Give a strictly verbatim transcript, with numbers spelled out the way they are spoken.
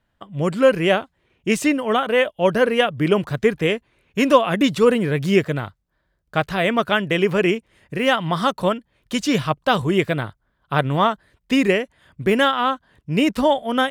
Modular ᱨᱮᱭᱟᱜ ᱤᱥᱤᱱ ᱚᱲᱟᱜ ᱨᱮ ᱚᱨᱰᱟᱨ ᱨᱮᱭᱟᱜ ᱵᱤᱞᱚᱢ ᱠᱷᱟᱹᱛᱤᱨᱛᱮ ᱤᱧ ᱫᱚ ᱟᱹᱰᱤ ᱡᱳᱨᱤᱧ ᱨᱟᱹᱜᱤ ᱟᱠᱟᱱᱟ ᱾ ᱠᱟᱛᱷᱟ ᱮᱢ ᱟᱠᱟᱱ ᱰᱮᱞᱤᱵᱷᱟᱨᱤ ᱨᱮᱭᱟᱜ ᱢᱟᱦᱟ ᱠᱷᱚᱱ ᱠᱤᱪᱷᱤ ᱦᱟᱯᱛᱟ ᱦᱩᱭ ᱟᱠᱟᱱᱟ, ᱟᱨ ᱱᱚᱶᱟ ᱛᱤᱨᱮ ᱵᱮᱱᱟᱜᱼᱟ ᱱᱤᱛ ᱦᱚᱸ ᱚᱱᱟ